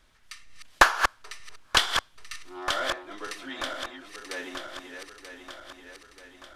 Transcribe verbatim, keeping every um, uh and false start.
All right, number three. Are you ready?